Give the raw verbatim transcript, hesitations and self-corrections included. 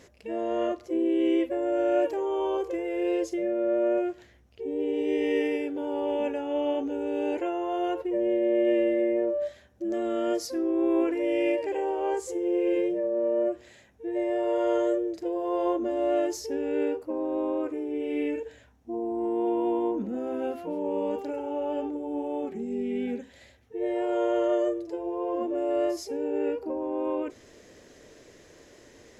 captive dans tes yeux, qui ma l'âme ravive, d'un sourire gracieux, viens-toi me secourir, ou me faudra mourir, viens-toi me secourir.